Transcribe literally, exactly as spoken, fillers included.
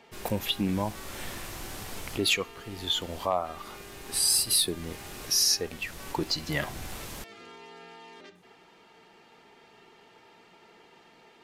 confinement, les surprises sont rares, si ce n'est celles du quotidien.